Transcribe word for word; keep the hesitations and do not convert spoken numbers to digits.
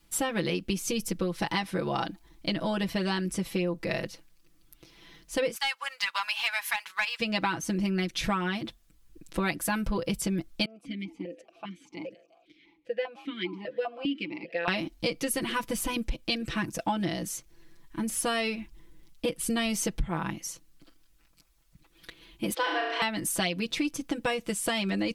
necessarily be suitable for everyone in order for them to feel good. So it's no wonder when we hear a friend raving about something they've tried, for example, intermittent fasting, to then find that when we give it a go, it doesn't have the same p- impact on us. And so it's no surprise. It's like when parents say, we treated them both the same and they